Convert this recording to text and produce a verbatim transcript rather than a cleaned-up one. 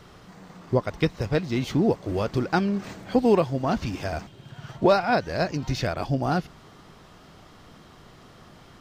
وقد كثف الجيش وقوات الأمن حضورهما فيها وأعاد انتشارهما